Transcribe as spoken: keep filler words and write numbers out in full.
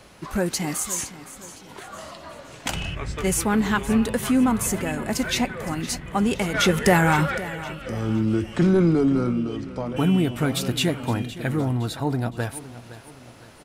Protests. This one happened a few months ago at a checkpoint on the edge of Deraa. When we approached the checkpoint, everyone was holding up their